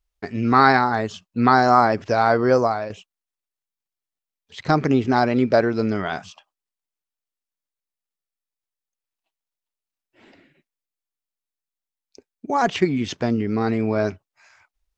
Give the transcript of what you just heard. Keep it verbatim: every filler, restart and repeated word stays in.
in my eyes, my life, that I realized this company's not any better than the rest. Watch who you spend your money with.